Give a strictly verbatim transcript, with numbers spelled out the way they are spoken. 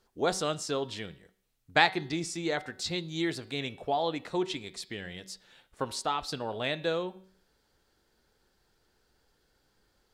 Wes Unseld Junior Back in D C after ten years of gaining quality coaching experience from stops in Orlando,